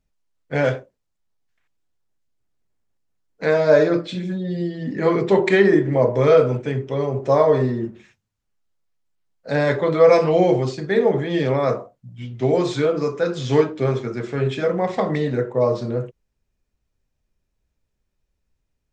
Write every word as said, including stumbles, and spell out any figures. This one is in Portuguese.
É, é, eu tive, eu, eu toquei numa banda um tempão tal, e é, quando eu era novo, assim, bem novinho, lá, de doze anos até dezoito anos, quer dizer, foi- a gente era uma família quase, né?